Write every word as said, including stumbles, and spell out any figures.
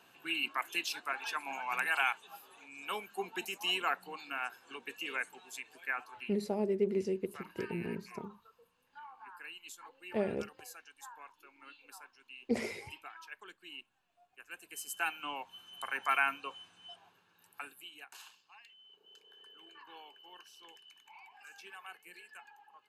qui partecipa, diciamo, alla gara non competitiva, con l'obiettivo, ecco, così più che altro di Nu sa det, det blir säkert tittare någonstans. Gli ucraini sono qui, vogliono dare un messaggio di sport, un, un messaggio di, di pace. Eccole qui gli atleti che si stanno preparando al via lungo corso Regina Margherita,